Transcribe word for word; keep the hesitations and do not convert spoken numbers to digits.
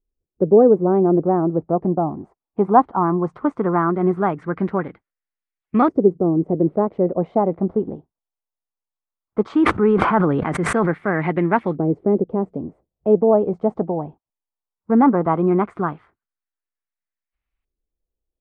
The boy was lying on the ground with broken bones. His left arm was twisted around and his legs were contorted. Most of his bones had been fractured or shattered completely. The chief breathed heavily as his silver fur had been ruffled by his frantic castings. A boy is just a boy. Remember that in your next life.